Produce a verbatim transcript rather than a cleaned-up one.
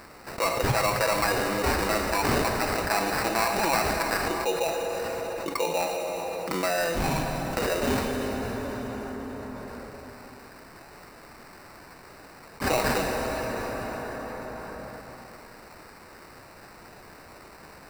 Acharam que era mais um então ficar no final, não acho. Ficou bom. Ficou bom. Mas...